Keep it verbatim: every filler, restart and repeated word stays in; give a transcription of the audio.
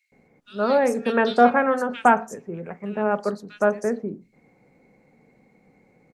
¿No? Ay, se Y me se me antojan antojan unos unos pastes, pastes. y la gente va por sus pastes y